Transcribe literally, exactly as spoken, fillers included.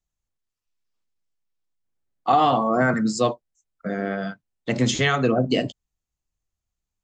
اه يعني بالظبط. آه لكن شيرين عبد الوهاب دي